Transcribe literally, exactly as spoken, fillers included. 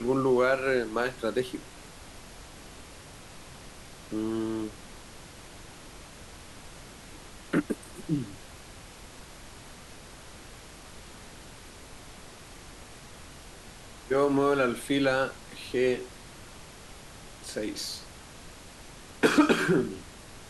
algún lugar más estratégico. Mm. Yo muevo el alfil a G seis.